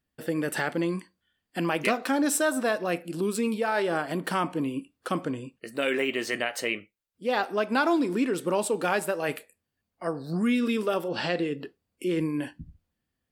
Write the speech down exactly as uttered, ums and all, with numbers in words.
thing that's happening. And my yeah. gut kind of says that, like, losing Yaya and company, company. There's no leaders in that team. Yeah, like, not only leaders, but also guys that, like, are really level-headed in